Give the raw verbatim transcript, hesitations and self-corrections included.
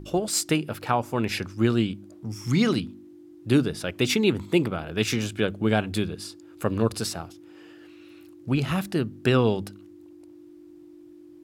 whole state of California should really, really do this. Like, they shouldn't even think about it. They should just be like, we got to do this from north to south. We have to build